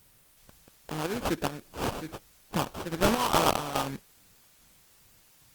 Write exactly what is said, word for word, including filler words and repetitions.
parallèle, c'est un, c'est, enfin, c'est vraiment un, un,